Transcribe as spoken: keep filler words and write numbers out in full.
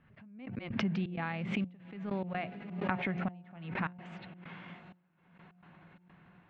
commitment to D E I seemed to fizzle away after twenty twenty passed.